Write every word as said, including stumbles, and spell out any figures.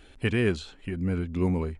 "It is," he admitted gloomily.